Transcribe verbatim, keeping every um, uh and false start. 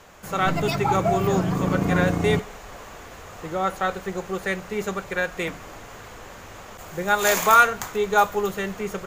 seratus tiga puluh sobat kreatif, seratus tiga puluh sentimeter sobat kreatif, dengan lebar tiga puluh sentimeter sobat